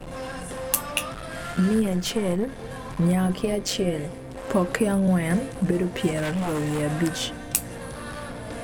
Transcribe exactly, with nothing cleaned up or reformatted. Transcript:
Mian chill, nyakia chill, pokia ngwen, bedo piera roya beach.